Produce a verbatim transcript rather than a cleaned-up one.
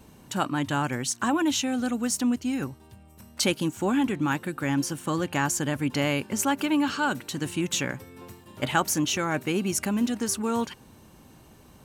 taught my daughters, I want to share a little wisdom with you. Taking four hundred micrograms of folic acid every day is like giving a hug to the future. It helps ensure our babies come into this world